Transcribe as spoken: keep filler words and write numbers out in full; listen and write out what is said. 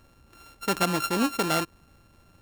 Cette promozione ce l'ha